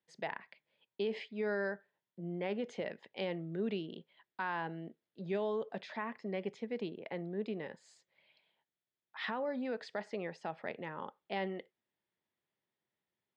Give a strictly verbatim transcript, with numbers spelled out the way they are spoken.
back. If you're negative and moody, um, you'll attract negativity and moodiness. How are you expressing yourself right now? And